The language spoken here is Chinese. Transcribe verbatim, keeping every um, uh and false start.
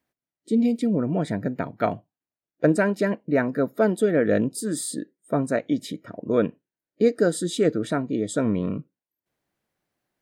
今天经文的默想跟祷告，本章将两个犯罪的人致死放在一起讨论，一个是亵渎上帝的圣名，